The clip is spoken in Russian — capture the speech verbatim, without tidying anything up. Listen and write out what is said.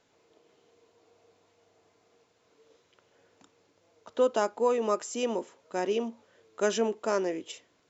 кто такой максимов карим кажимканович